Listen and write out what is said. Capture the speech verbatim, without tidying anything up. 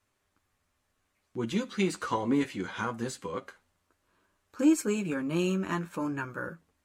Would you please call me if you have this book? Please leave your name and phone number.